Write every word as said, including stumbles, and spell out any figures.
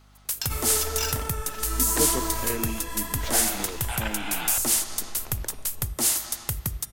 You get up early with the idea of finding